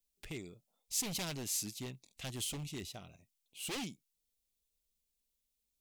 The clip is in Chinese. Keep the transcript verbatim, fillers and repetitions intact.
配额，剩下的时间他就松懈下来。所以